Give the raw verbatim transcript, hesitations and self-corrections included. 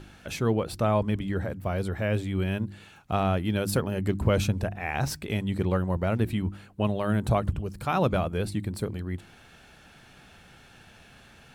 Not sure what style maybe your advisor has you in. Uh, you know, it's certainly a good question to ask, and you can learn more about it. If you want to learn and talk with Kyle about this, you can certainly reach